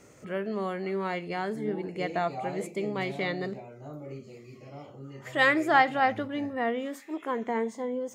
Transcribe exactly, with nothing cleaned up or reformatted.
more new ideas you will get after visiting my channel. Friends, I try to bring very useful contents and use